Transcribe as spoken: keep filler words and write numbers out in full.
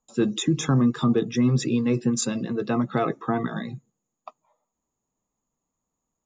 two-term incumbent James E. Nathanson in the Democratic primary.